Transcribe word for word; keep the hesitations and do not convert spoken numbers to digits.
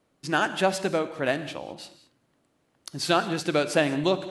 It's not just about credentials. It's not just about saying, look,